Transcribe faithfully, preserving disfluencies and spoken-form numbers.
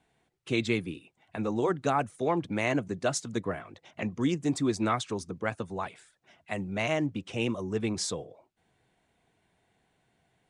K J V, and the Lord God formed man of the dust of the ground and breathed into his nostrils the breath of life, and man became a living soul.